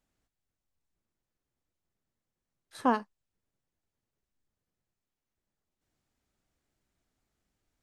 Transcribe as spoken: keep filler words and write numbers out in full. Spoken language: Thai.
ค่ะ